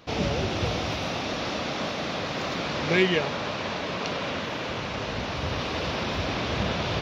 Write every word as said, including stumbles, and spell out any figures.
नहीं गया।